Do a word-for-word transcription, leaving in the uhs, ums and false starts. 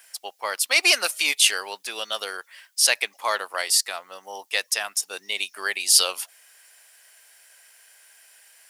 parts. Maybe in the future we'll do another second part of RiceGum, and we'll get down to the nitty-gritties of